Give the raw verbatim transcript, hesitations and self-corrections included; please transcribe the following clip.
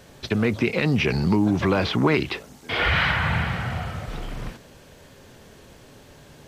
to make the engine move less weight.